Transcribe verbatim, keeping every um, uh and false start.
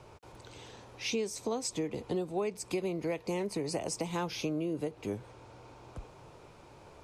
She is flustered and avoids giving direct answers as to how she knew Victor.